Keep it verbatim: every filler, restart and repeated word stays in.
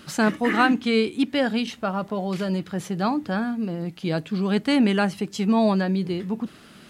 C'est un programme qui est hyper riche par rapport aux années précédentes, hein, mais qui a toujours été. Mais là, effectivement, on a mis des, beaucoup